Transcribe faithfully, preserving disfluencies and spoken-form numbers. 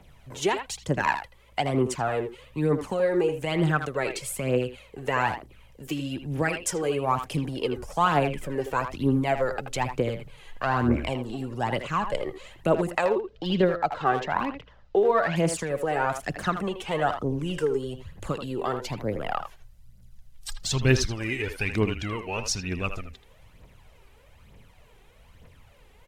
object to that at any time, your employer may then have the right to say that the right to lay you off can be implied from the fact that you never objected um, and you let it happen. But without either a contract or a history of layoffs, a company cannot legally put you on a temporary layoff. So basically, if they go to do it once and you let them